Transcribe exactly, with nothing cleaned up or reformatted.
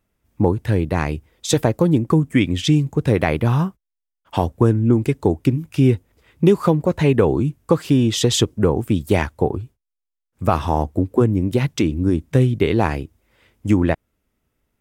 Mỗi thời đại sẽ phải có những câu chuyện riêng của thời đại đó. Họ quên luôn cái cổ kính kia, nếu không có thay đổi, có khi sẽ sụp đổ vì già cỗi. Và họ cũng quên những giá trị người Tây để lại, dù là